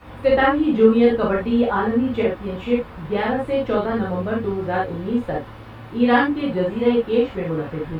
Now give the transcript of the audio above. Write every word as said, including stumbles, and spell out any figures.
सिताही junior kabaddi आलमी championship ग्यारह से चौदह नवंबर दो हज़ार उन्नीस तक ईरान के जजीरा केश में मुनक़िद हुई।